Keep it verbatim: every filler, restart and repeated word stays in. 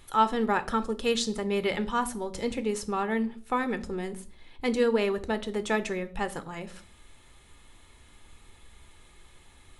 often brought complications and made it impossible to introduce modern farm implements and do away with much of the drudgery of peasant life.